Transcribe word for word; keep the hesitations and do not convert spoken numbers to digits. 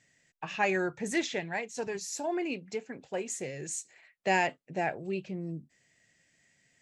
a higher position, right? So there's so many different places that that we can